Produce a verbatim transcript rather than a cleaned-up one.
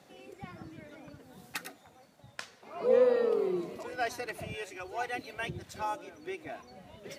What they said a few years ago, why don't you make the target bigger?